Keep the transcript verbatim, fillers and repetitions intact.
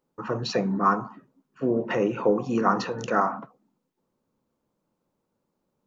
瞓成晚，護皮好易冷親架